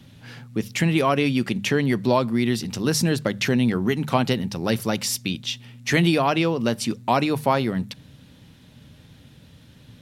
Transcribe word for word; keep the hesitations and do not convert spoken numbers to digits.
With Trinity Audio, you can turn your blog readers into listeners by turning your written content into lifelike speech. Trinity Audio lets you audioify your entire